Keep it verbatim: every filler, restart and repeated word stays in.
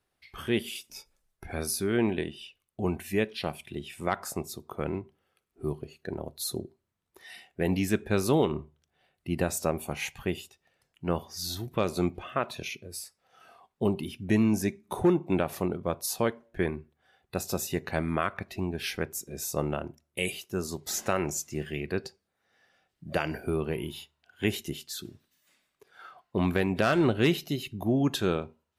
spricht, persönlich und wirtschaftlich wachsen zu können, höre ich genau zu. Wenn diese Person, die das dann verspricht, noch super sympathisch ist und ich binnen Sekunden davon überzeugt bin, dass das hier kein Marketinggeschwätz ist, sondern echte Substanz, die redet, dann höre ich richtig zu. Und wenn dann richtig gute